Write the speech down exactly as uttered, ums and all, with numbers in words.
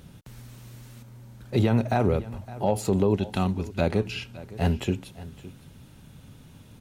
A young Arab, also loaded down with baggage, entered.